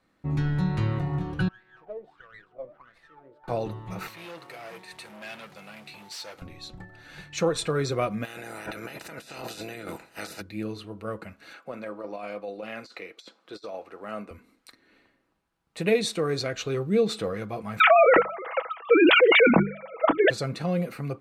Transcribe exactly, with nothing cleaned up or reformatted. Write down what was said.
Today's story is one from a series called A Field Guide to Men of the nineteen seventies. Short stories about men who had to make themselves new as the deals were broken when their reliable landscapes dissolved around them. Today's story is actually a real story about my because I'm telling it from the